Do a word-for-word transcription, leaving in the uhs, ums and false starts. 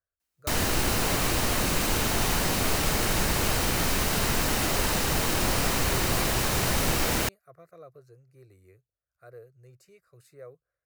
आफाथालाफोरजों गेलेयो आरो नैथि खावसेयाव